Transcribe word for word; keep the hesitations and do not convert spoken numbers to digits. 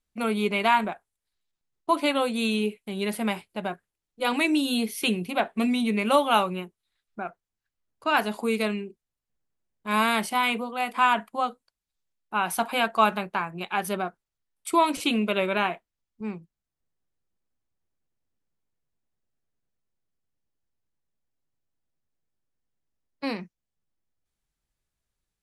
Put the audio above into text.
เทคโนโลยีในด้านแบบพวกเทคโนโลยีอย่างนี้แล้วใช่ไหมแต่แบบยังไม่มีสิ่งที่แบบมันมีอยู่ในโลกเราเงี้ยแบบก็อาจจะคุยกันอ่าใช่พวกแร่ธาตุพวกอ่าทรัพยากรต่างๆเนี่ยอาจจะแบบช่วงชิงไปเลยก็ได้อืมอืม